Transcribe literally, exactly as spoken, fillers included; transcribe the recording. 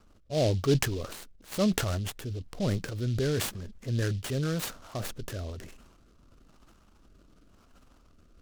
all good to us, sometimes to the point of embarrassment in their generous hospitality.